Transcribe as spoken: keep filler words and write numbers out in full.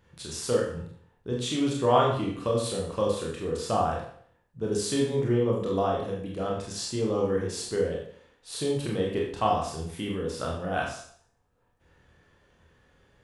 It is certain that she was drawing Hugh closer and closer to her side, that a soothing dream of delight had begun to steal over his spirit, soon to make it toss in feverish unrest.